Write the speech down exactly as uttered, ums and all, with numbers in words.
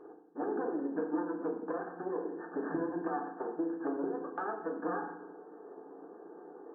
We believe that one of the best ways to share the gospel is to live out the gospel